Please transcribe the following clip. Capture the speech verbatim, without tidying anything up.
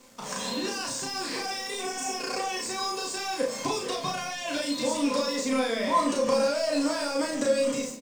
La zanja de Niverra, el segundo set. Punto para él, veinticinco a diecinueve. Punto para él, nuevamente veinticinco.